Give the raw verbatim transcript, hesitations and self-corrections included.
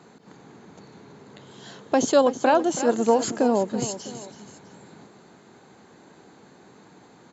поселок павда свердловская область